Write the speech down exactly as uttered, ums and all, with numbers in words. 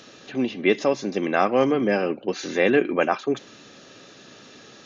Im eigentümlichen Wirtshaus sind Seminarräume, mehrere große Säle, Übernachtungszimmer